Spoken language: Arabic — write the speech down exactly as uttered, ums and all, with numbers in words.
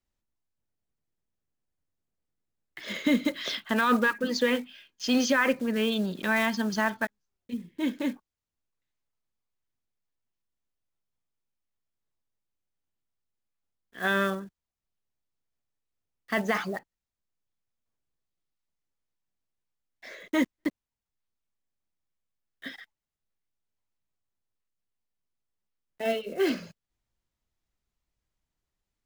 هنقعد بقى كل شويه: شيلي شعرك مضايقني اوعي عشان مش عارفه. اه، هتزحلق. ايوه.